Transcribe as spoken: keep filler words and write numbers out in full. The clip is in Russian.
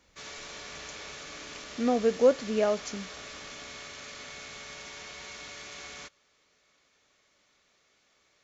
новый год в ялте